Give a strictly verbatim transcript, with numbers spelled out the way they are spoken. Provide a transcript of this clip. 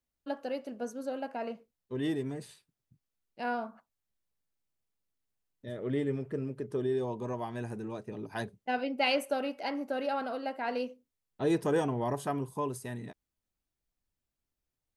لك طريقة البسبوسة اقول لك عليها. قولي لي ماشي. اه. يعني قولي لي، ممكن ممكن تقولي لي واجرب اعملها دلوقتي ولا حاجه. طب انت عايز طريقة انهي طريقة وانا اقول لك عليه؟ اي طريقه، انا ما بعرفش اعمل خالص يعني.